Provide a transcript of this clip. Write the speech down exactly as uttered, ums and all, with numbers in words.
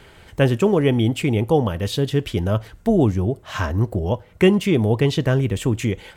但是中国人民去年购买的奢侈品呢，不如韩国。根据摩根士丹利的数据，